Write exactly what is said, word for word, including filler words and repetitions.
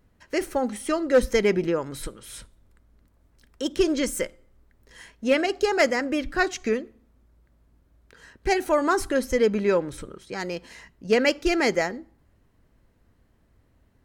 ve fonksiyon gösterebiliyor musunuz? İkincisi, yemek yemeden birkaç gün performans gösterebiliyor musunuz? Yani yemek yemeden